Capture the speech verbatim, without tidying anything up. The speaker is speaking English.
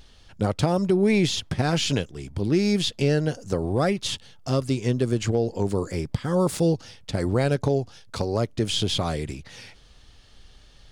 Now, Tom DeWeese passionately believes in the rights of the individual over a powerful, tyrannical, collective society.